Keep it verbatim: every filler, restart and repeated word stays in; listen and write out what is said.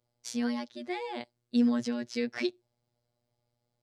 塩焼きで芋焼酎食い